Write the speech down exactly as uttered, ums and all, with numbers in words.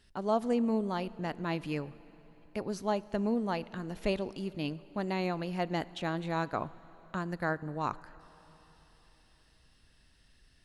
A lovely moonlight met my view. It was like the moonlight on the fatal evening when Naomi had met John Jago on the garden walk.